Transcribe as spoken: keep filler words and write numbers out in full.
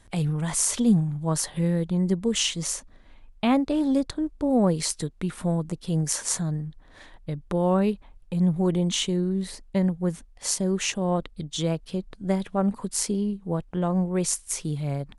A rustling was heard in the bushes, and a little boy stood before the king's son, a boy in wooden shoes and with so short a jacket that one could see what long wrists he had.